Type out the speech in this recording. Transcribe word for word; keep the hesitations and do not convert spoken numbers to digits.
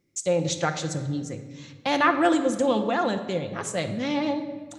stay in the structures of music. And I really was doing well in theory. And I said, man,